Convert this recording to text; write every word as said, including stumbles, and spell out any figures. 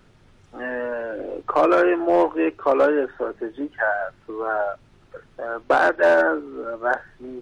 کالای مرغ یک کالای استراتژیک هست و بعد از رسمی